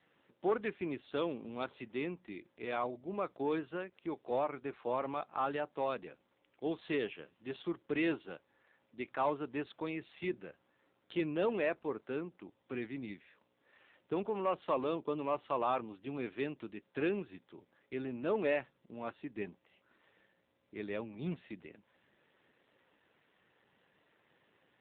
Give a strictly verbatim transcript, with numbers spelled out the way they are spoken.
Por definição, um acidente é alguma coisa que ocorre de forma aleatória, ou seja, de surpresa, de causa desconhecida, que não é, portanto, prevenível. Então, como nós falamos, quando nós falarmos de um evento de trânsito, ele não é um acidente, ele é um incidente.